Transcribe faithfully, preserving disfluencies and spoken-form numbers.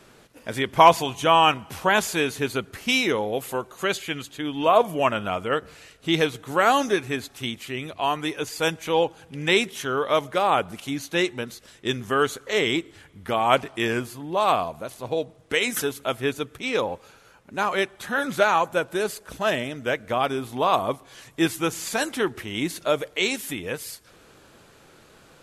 As the Apostle John presses his appeal for Christians to love one another, he has grounded his teaching on the essential nature of God. The key statements in verse eight, God is love. That's the whole basis of his appeal. Now, it turns out that this claim that God is love is the centerpiece of atheists'